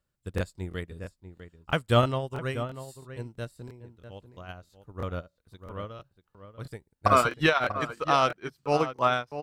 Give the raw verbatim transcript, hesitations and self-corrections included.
the Destiny raid is. Destiny raid is. I've done all the I've raids done all the raids in Destiny, in the Vault of Glass, Kuroda. Is it Kuroda? Is it Kuroda? What do you think? No, uh, yeah, uh, it's uh, it's Vault of Glass,